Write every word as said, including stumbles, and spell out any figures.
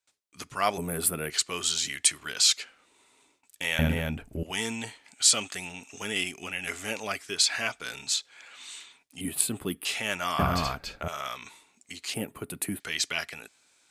The problem is that it exposes you to risk. And, and when something, when a when an event like this happens, you simply cannot, um, you can't put the toothpaste back in the